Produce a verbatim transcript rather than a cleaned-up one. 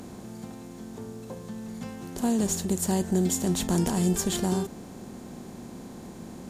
Toll, dass du dir Zeit nimmst, entspannt einzuschlafen.